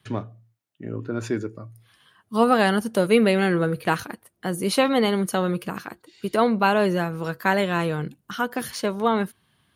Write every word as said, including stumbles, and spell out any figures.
תשמע, תנסי את זה פעם. רוב הרעיונות הטובים באים לנו במקלחת. אז יושב מנהל מוצר במקלחת. פתאום בא לו איזו הברקה לרעיון. אחר כך שבוע